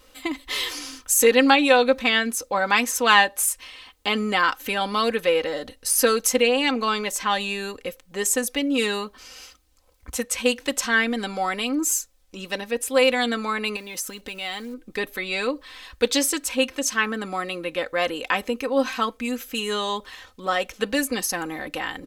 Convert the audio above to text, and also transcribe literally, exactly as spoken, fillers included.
sit in my yoga pants or my sweats and not feel motivated. So today I'm going to tell you, if this has been you, to take the time in the mornings, even if it's later in the morning and you're sleeping in, good for you, but just to take the time in the morning to get ready. I think it will help you feel like the business owner again.